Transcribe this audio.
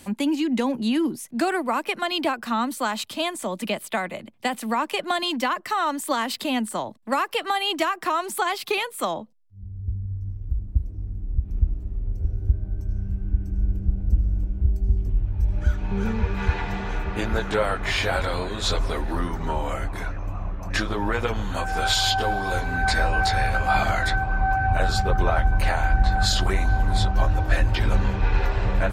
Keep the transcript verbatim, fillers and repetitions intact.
on things you don't use. Go to rocketmoney.com slash cancel to get started. That's rocketmoney.com slash cancel. rocketmoney.com slash cancel. In the dark shadows of the Rue Morgue, to the rhythm of the stolen telltale heart, as the black cat swings upon the pendulum,